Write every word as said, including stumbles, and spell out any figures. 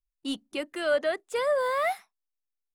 一曲踊っちゃうわ。